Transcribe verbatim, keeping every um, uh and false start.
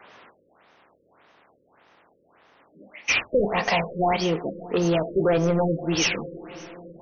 Что такая говорила? Я тебя ненавижу.